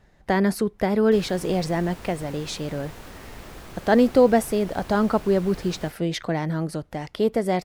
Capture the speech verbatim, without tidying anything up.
Tánaszuttáról és az érzelmek kezeléséről. A tanítóbeszéd a Tankapuja Buddhista Főiskolán hangzott el kétezer